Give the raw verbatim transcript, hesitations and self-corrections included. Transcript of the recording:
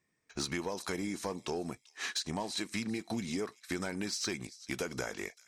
Сбивал в Корее фантомы, снимался в фильме «Курьер» в финальной сцене и так далее.